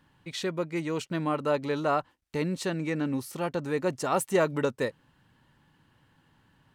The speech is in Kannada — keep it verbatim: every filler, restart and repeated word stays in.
ಪರೀಕ್ಷೆ ಬಗ್ಗೆ ಯೋಚ್ನೆ ಮಾಡ್ದಾಗ್ಲೆಲ್ಲ ಟೆನ್ಷನ್ಗೆ ನನ್ ಉಸ್ರಾಟದ್ ವೇಗ ಜಾಸ್ತಿ ಆಗ್ಬಿಡತ್ತೆ.